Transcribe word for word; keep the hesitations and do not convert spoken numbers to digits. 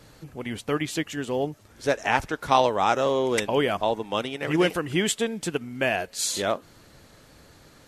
when he was thirty-six years old. Is that after Colorado and oh, yeah. all the money and everything? He went from Houston to the Mets. Yep.